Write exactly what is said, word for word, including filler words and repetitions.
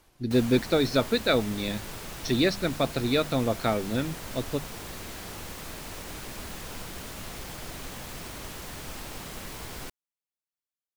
Gdyby ktoś zapytał mnie, czy jestem patriotą lokalnym, odpo...